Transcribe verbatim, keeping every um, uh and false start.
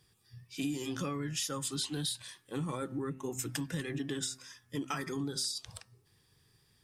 He encouraged selflessness and hard work over competitiveness and idleness.